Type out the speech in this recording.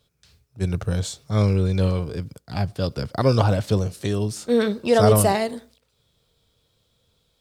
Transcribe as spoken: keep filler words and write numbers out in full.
been depressed. I don't really know if I felt that. I don't know how that feeling feels. Mm-hmm. You don't so get sad?